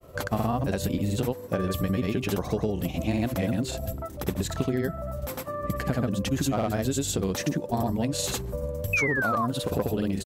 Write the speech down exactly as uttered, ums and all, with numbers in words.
Calm, that's the easel that is made just for holding hands. It is clear. It comes in two sizes, so two arm lengths. Shorter arms for holding is